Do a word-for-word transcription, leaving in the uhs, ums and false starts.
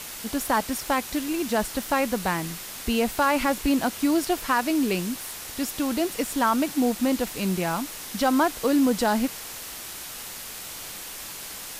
To satisfactorily justify the ban, P F I has been accused of having links to Students Islamic Movement of India, Jamaat ul Mujahid,